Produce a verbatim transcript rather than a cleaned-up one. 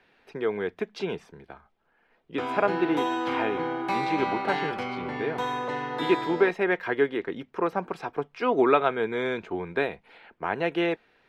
같은 경우에 특징이 있습니다. 이게 사람들이 잘 인식을 못하시는 특징인데요. 이게 두 배, 세 배 가격이 그러니까 이 퍼센트, 삼 퍼센트, 사 퍼센트 쭉 올라가면은 좋은데 만약에